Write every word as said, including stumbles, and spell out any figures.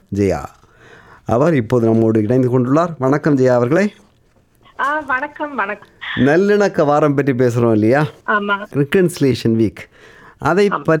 ஜெயா அவர் இப்போது நம்மோடு இணைந்து கொண்டுள்ளார். வணக்கம் ஜெயா அவர்களே. வணக்கம். வணக்கம். நல்லிணக்க வாரம் பற்றி பேசுகிறோம் இல்லையா? Reconciliation week. அதை பற்றி